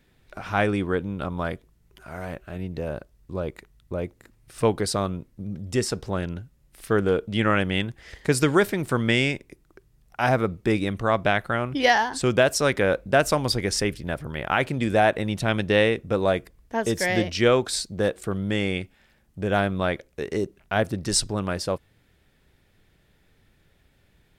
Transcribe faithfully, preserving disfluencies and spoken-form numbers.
highly written, I'm like, all right, I need to like like focus on discipline for the, you know what I mean? Because the riffing for me, I have a big improv background. Yeah. So that's like a that's almost like a safety net for me. I can do that any time of day, but like that's it's great. The jokes that for me that I'm like it I have to discipline myself.